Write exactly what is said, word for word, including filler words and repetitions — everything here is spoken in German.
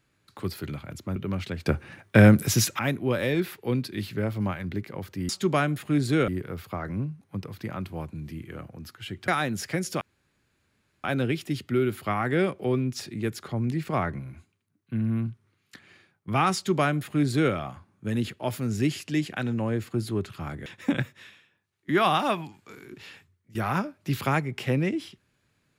Kurz Viertel nach eins, man wird immer schlechter. Ähm, es ist ein Uhr elf und ich werfe mal einen Blick auf die Bist du beim Friseur? Die äh, Fragen und auf die Antworten, die ihr uns geschickt habt. eins, kennst du eine richtig blöde Frage? Und jetzt kommen die Fragen. Mhm. Warst du beim Friseur, wenn ich offensichtlich eine neue Frisur trage? ja, ja, die Frage kenne ich.